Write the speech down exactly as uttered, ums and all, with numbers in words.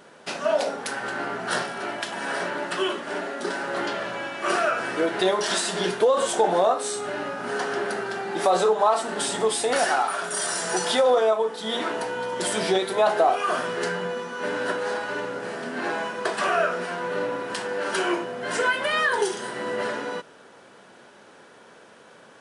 Eu tenho que seguir todos os comandos e fazer o máximo possível sem errar. O que eu erro aqui, o sujeito me ataca.